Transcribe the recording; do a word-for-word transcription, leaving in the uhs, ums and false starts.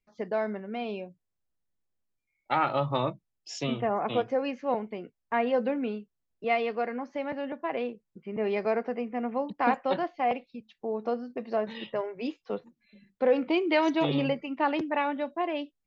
você dorme no meio? Ah, aham. Sim, Então, sim. aconteceu isso ontem. Aí eu dormi. E aí agora eu não sei mais onde eu parei, entendeu? E agora eu tô tentando voltar toda a série que, tipo, todos os episódios que estão vistos, pra eu entender onde eu. E Sim. le- tentar lembrar onde eu parei.